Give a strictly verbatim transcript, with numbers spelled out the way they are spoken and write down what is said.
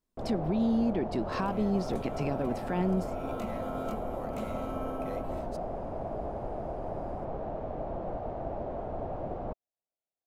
To read or do hobbies or get together with friends.